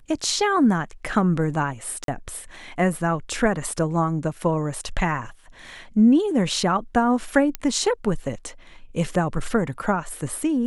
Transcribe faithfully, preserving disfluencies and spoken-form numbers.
It shall not cumber thy steps, as thou treadest along the forest path. Neither shalt thou freight the ship with it, if thou prefer to cross the sea.